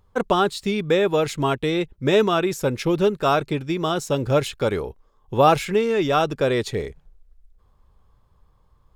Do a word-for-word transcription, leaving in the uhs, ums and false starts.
પાંચથી બે વર્ષ માટે, મેં મારી સંશોધન કારકિર્દીમાં સંઘર્ષ કર્યો, વાર્ષ્ણેય યાદ કરે છે.